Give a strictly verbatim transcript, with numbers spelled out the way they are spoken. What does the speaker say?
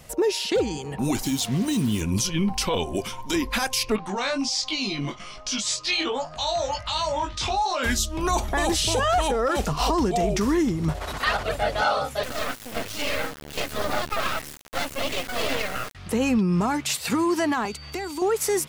machine. With his minions in tow, they hatched a grand scheme to steal all our toys. No! And shatter the holiday dream. Out with the dolls and the cheer. Kids will have props. Let's make it clear. They marched through the night, their voices